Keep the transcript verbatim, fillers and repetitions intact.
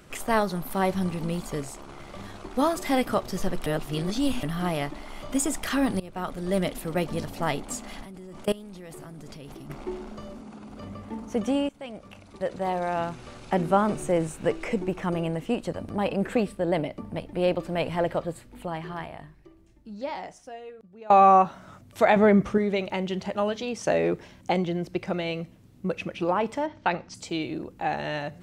six thousand five hundred meters. Whilst helicopters have a and higher, this is currently about the limit for regular flights and is a dangerous undertaking. So do you think that there are advances that could be coming in the future that might increase the limit, make, be able to make helicopters fly higher? Yeah, so we are forever improving engine technology, so engines becoming much, much lighter thanks to uh,